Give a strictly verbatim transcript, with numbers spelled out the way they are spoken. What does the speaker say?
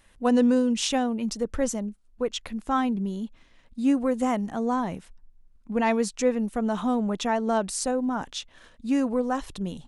When the moon shone into the prison which confined me, you were then alive. When I was driven from the home which I loved so much, you were left me.